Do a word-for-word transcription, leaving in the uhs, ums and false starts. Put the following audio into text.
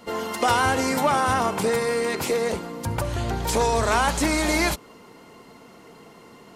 bali wa peke torati